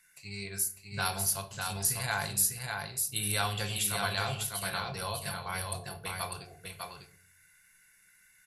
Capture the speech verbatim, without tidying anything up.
que, que davam só quinze reais, reais. E aonde a gente e trabalhava, a gente trabalhava o D O, tem um bairro bem valorizo, bem valorizo.